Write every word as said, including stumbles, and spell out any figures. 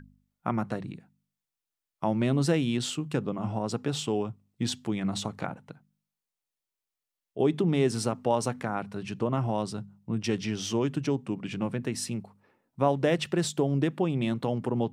a mataria. Ao menos é isso que a dona Rosa Pessoa expunha na sua carta. Oito meses após a carta de Dona Rosa, no dia dezoito de outubro de noventa e cinco, Valdete prestou um depoimento a um promotor